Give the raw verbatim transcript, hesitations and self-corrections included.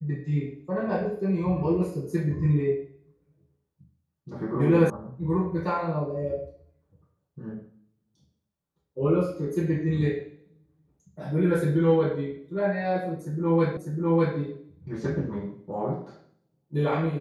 بالدين. فانا لما قابلته تاني يوم بقول له بس بتسيب الدين ليه؟ ده في بيقول لي جروب الجروب بتاعنا والعيال. بقول له بس بتسيب الدين ليه؟ راح بيقول لي بسيب له هو الدين. قلت له يعني ايه بتسيب له هو الدين؟ بتسيب له هو الدين؟ بيسيب مين؟ وعبيط؟ للعميل.